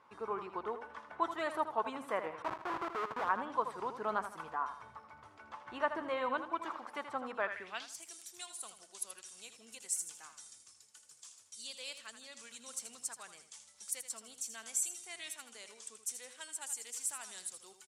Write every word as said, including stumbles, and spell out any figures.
이걸 올리고도 호주에서 법인세를 한 푼도 내지 않은 것으로 드러났습니다. 이 같은 내용은 호주 국세청이 발표한 세금 투명성 보고서를 통해 공개됐습니다. 이에 대해 다니엘 물리노 재무차관은 국세청이 지난해 싱텔을 상대로 조치를 한 사실을 시사하면서도